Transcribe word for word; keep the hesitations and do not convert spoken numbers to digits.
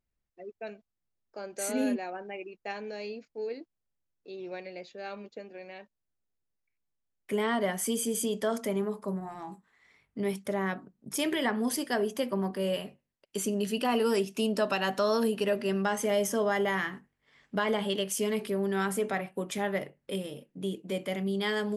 ahí con, con toda Sí, la banda gritando ahí full, y bueno, le ayudaba mucho a entrenar. claro, sí, sí, sí, todos tenemos como nuestra, siempre la música, viste, como que significa algo distinto para todos y creo que en base a eso va la, va las elecciones que uno hace para escuchar eh, di- determinada